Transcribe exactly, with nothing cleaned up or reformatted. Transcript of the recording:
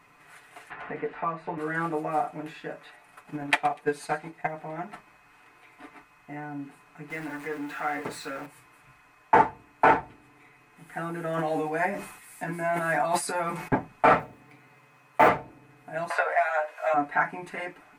They get tousled around a lot when shipped. And then pop this second cap on. And again, they're good and tight, so pound it on all the way. And then I also I also add uh, packing tape